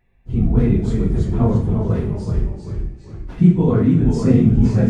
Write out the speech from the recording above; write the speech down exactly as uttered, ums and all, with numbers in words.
He waves with his powerful blades. People are even saying he has